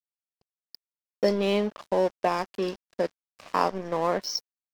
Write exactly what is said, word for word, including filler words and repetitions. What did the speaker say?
The name Coldbackie could have Norse